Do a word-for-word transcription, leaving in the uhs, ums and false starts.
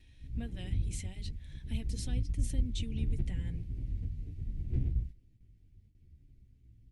Mother, he said, I have decided to send Julie with Dan.